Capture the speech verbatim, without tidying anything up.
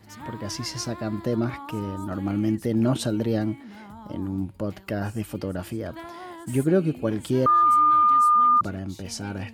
porque así se sacan temas que normalmente no saldrían en un podcast de fotografía. Yo creo que cualquier para empezar a